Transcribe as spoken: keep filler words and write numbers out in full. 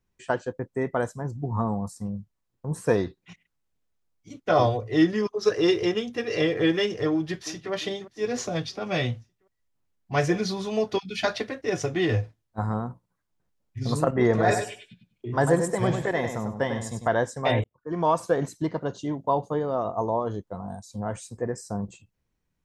chat G P T parece mais burrão, assim. Não sei. Então, ele usa. Ele, ele, é inter- ele, é- o DeepSeek eu achei interessante também. Mas eles usam o motor do ChatGPT, sabia? Aham. Eu Eles não usam o sabia, motor do mas, ChatGPT. mas eles têm uma diferença, não tem? Assim, parece mais. É, Ele mostra, ele explica pra ti qual foi a, a lógica, né? Assim, eu acho isso interessante.